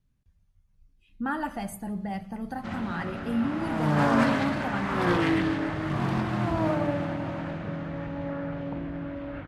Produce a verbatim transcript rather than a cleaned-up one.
Ma alla festa Roberta lo tratta male e lui guarda il mondo davanti a lui.